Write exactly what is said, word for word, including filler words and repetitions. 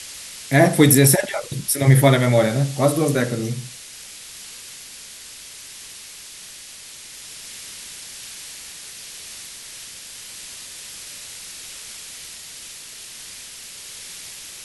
É, foi dezessete anos, se não me falha a memória, né? Quase duas décadas, né?